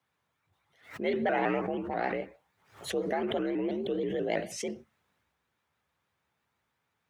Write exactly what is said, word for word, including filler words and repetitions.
Nel brano compare soltanto nel momento del reverse.